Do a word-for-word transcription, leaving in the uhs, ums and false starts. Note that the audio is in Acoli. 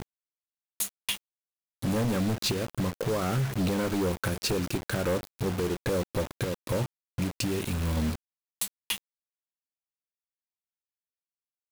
Nyanya mucek makwar gin aryo kacel ki karot mubedo te opok te opok gitye ingom.